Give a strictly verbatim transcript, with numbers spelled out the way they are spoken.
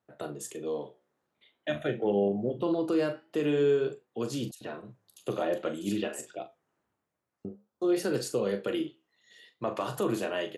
やったんですけど、やっぱりこう、もともとやってるおじいちゃんとかやっぱりいるじゃないですか。そういう人たちとやっぱり、まあバトルじゃないけ